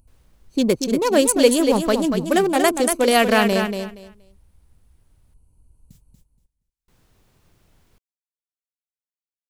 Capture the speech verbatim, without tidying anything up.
இந்த சின்ன வயசுலயே உன் பையன் இவ்வளவு நல்லா செஸ் விளையாடுறானே.